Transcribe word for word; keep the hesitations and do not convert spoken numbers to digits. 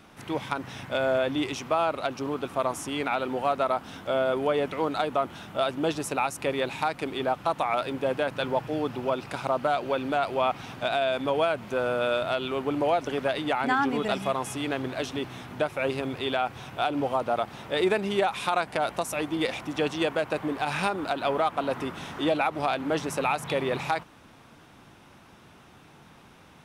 مفتوحا لإجبار الجنود الفرنسيين على المغادرة، ويدعون أيضا المجلس العسكري الحاكم إلى قطع إمدادات الوقود والكهرباء والماء ومواد والمواد الغذائية عن نعم الجنود الفرنسيين من أجل دفعهم إلى المغادرة. إذن هي حركة تصعيدية احتجاجية باتت من أهم الأوراق التي يلعبها المجلس العسكري الحاكم.